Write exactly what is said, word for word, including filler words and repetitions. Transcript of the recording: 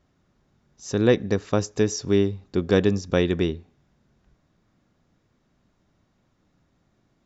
select the fastest way to Gardens by the Bay